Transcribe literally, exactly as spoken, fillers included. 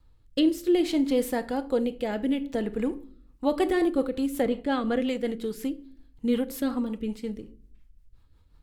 Installation చేసాక కొన్ని cabinet తలుపులు ఒకదానికొకటి సరిగ్గా అమరలేదని చూసి నిరుత్సాహమనిపించింది.